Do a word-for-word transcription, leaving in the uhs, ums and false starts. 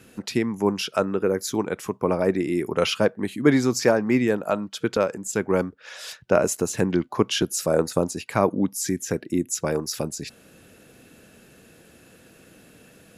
Themenwunsch an redaktion at footballerei punkt de oder schreibt mich über die sozialen Medien an, Twitter, Instagram. Da ist das Handle Kutsche zweiundzwanzig, K U C Z E zweiundzwanzig.